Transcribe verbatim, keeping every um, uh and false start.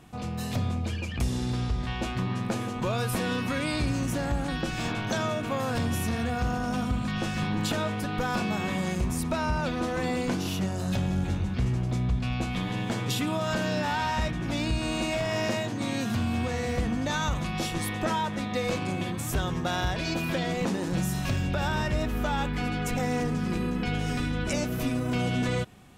Was the reason no voice at all, choked by my inspiration. She wanna like me anyway. No, she's probably dating somebody famous. But if I could tell you, if you would